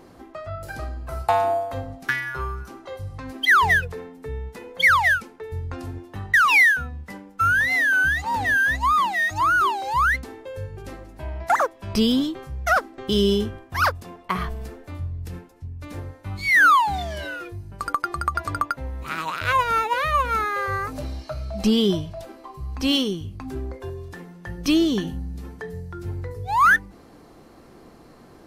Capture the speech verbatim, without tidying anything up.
D E F. D D D